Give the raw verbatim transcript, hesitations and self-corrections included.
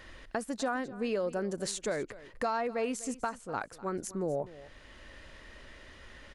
As the giant reeled under the stroke, Guy raised his battle-axe once more.